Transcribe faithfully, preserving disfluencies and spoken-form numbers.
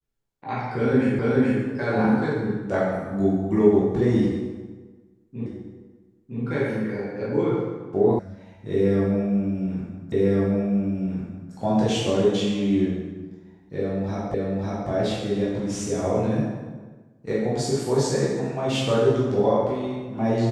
Arcanjo. Caraca, da Go- Globoplay. nu- nunca vi, cara. É boa? Pô, é um, é um, conta a história de é um, rap- é um rapaz que ele é policial, né? É como se fosse é, uma história do Bob, mas